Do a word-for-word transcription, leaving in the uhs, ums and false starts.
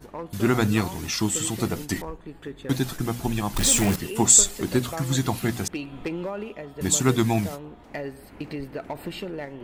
de la manière dont les choses se sont adaptées. Peut-être que ma première impression était fausse, peut-être que vous êtes en fait assez... Mais cela demande